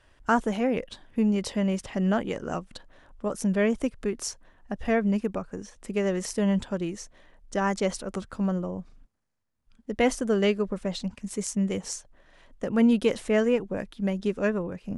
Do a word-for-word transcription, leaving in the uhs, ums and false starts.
Arthur Herriot, whom the attorneys had not yet loved, brought some very thick boots, a pair of knickerbockers, together with Stone and Toddy's Digest of the Common Law. The best of the legal profession consists in this, that when you get fairly at work you may give over working,